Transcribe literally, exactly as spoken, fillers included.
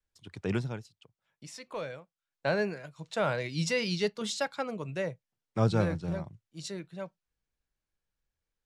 좋겠다 이런 생각을 했었죠. 있을 거예요. 나는 걱정 안 해. 이제 이제 또 시작하는 건데. 맞아요, 맞아요. 그냥 이제 그냥